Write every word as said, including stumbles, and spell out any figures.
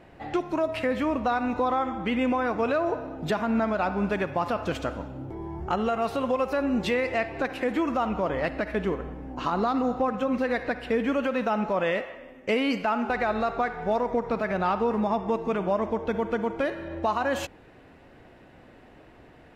টুকরো খেজুর দান করার বিনিময়ে হলেও জাহান্নামের আগুন থেকে বাঁচার চেষ্টা কর। আল্লাহ রাসূল বলেছেন, যে একটা খেজুর দান করে, একটা খেজুর হালাল উপার্জন থেকে একটা খেজুরও যদি দান করে, এই দানটাকে আল্লাহ পাক বড় করতে থাকেন, আদর মহব্বত করে বড় করতে করতে করতে পাহাড়ের